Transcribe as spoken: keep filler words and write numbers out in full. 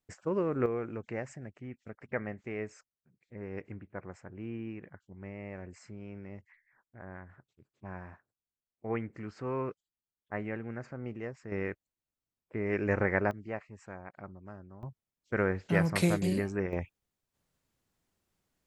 Es todo lo, lo que hacen aquí prácticamente es eh, invitarla a salir, a comer, al cine, a, a- o incluso hay algunas familias eh, que le regalan viajes a, a mamá, ¿no? Pero es- ya Ah, ok. son familias de,